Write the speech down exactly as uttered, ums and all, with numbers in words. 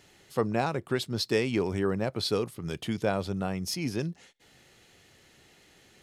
From now to Christmas Day, you'll hear an episode from the two thousand nine season.